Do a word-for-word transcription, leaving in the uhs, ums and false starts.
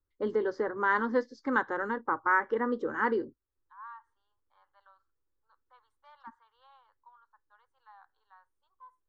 El de los hermanos estos que mataron al papá, que era millonario. Ah, sí, eh, de los... ¿no- ¿Te viste la serie con los actores y, la, y las cintas?